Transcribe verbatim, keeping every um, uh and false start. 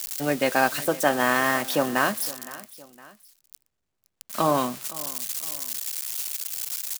을 내가 갔었잖아. 기억나? 어.